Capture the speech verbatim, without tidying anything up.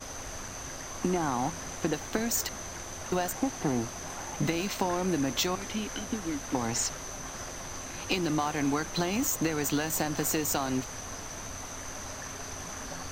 Now, for the first U S history, they form the majority of the workforce. In the modern workplace, there is less emphasis on